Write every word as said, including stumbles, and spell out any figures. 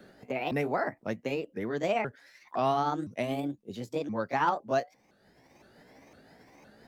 And they were like they they were there, um, and it just didn't work out. But